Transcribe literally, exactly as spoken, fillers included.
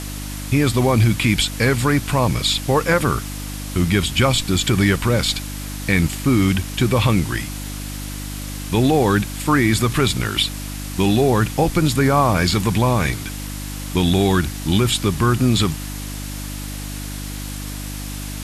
He is the one who keeps every promise forever, who gives justice to the oppressed and food to the hungry. The Lord frees the prisoners. The Lord opens the eyes of the blind. The Lord lifts the burdens of